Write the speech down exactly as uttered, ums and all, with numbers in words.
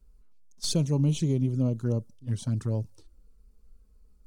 Central Michigan, even though I grew up near Central,